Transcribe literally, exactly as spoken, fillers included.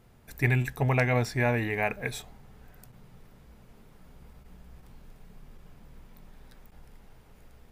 tiene como la capacidad de llegar a eso.